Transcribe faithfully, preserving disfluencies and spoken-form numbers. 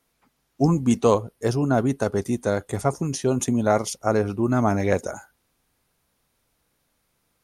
Un bitó és una bita petita que fa funcions similars a les d'una manegueta.